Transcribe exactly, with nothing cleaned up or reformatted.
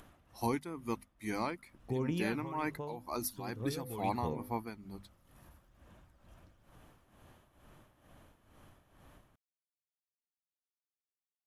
Heute wird Björk in Dänemark auch als weiblicher Vorname verwendet.